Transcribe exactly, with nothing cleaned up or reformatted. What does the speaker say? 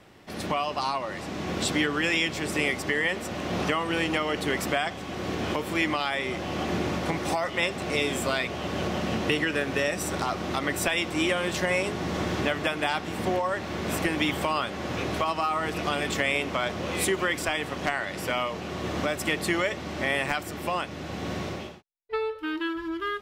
twelve hours. It should be a really interesting experience. Don't really know what to expect. Hopefully my compartment is like bigger than this. I'm excited to eat on a train. Never done that before. It's gonna be fun. twelve hours on a train, but super excited for Paris. So let's get to it and have some fun.